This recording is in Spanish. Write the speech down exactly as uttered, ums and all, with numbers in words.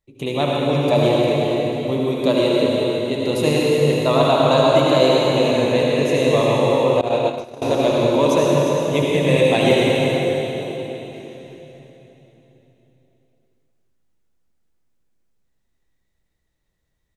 El clima muy caliente, muy, muy caliente. Y entonces estaba en la práctica y como que de repente se me bajó la, la, la glucosa y me me desmayé.